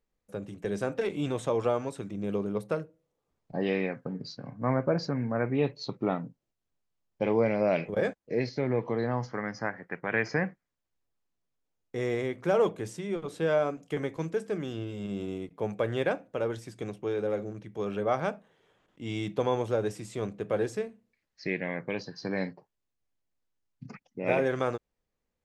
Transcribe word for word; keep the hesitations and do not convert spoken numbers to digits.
bastante interesante y nos ahorramos el dinero del hostal. Ay, ay, ay, buenísimo. No, me parece un maravilloso plan. Pero bueno, dale. ¿Ve? Esto lo coordinamos por mensaje, ¿te parece? Eh, claro que sí, o sea, que me conteste mi compañera para ver si es que nos puede dar algún tipo de rebaja y tomamos la decisión, ¿te parece? Sí, no, me parece excelente. Dale, Dale. hermano.